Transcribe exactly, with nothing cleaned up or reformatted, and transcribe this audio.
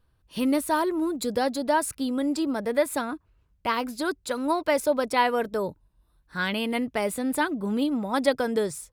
हिन साल मूं जुदा-जुदा स्कीमुनि जी मदद सां टैक्स जो चङो पैसो बचाए वरितो। हाणे इन्हनि पैसनि सां घुमी मौज कंदुसि।